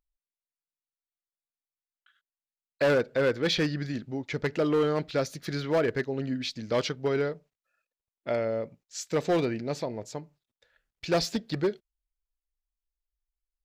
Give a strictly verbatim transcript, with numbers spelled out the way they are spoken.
Evet, evet ve şey gibi değil. Bu köpeklerle oynanan plastik frisbee var ya pek onun gibi bir şey değil. Daha çok böyle e, strafor da değil nasıl anlatsam. Plastik gibi